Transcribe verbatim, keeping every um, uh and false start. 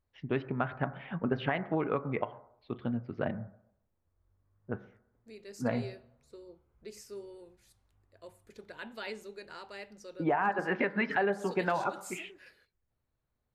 zwischendurch gemacht haben. Und das scheint wohl irgendwie auch so drin zu sein. Das, Wie, dass nein. die so nicht so auf bestimmte Anweisungen arbeiten, sondern... Ja, das ist jetzt nicht alles so genau abgestimmt.